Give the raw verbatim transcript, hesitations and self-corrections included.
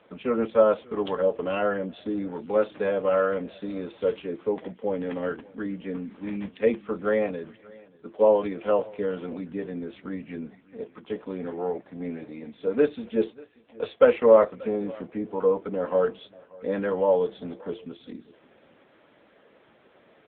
From Children's Hospital, we're helping our M C. We're blessed to have our M C as such a focal point in our region. We take for granted the quality of health care that we get in this region, particularly in a rural community. And so this is just a special opportunity for people to open their hearts and their wallets in the Christmas season.